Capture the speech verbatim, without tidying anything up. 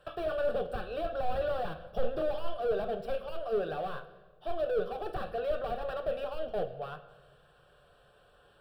เตียงมันถูกจัดเรียบร้อยเลยอ่ะผมดูห้องอื่นแล้วผมเช็คห้องอื่นแล้วอ่ะห้องอื่นๆเขาก็จัดกันเรียบร้อยทำไมต้องเป็นที่ห้องผมวะ